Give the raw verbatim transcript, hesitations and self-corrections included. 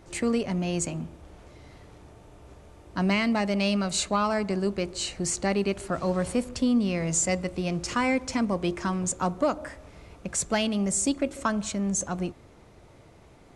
Truly amazing. A man by the name of Schwaller de Lubitsch, who studied it for over fifteen years, said that the entire temple becomes a book explaining the secret functions of the